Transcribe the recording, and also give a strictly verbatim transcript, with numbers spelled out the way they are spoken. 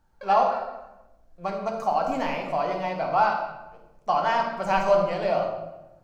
แล้วมันมันขอที่ไหนขอยังไงแบบว่าต่อหน้าประชาชนอย่างเงี้ยเลยเหรอ